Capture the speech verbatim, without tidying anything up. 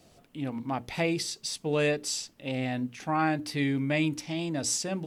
you know, my pace splits and trying to maintain a semblance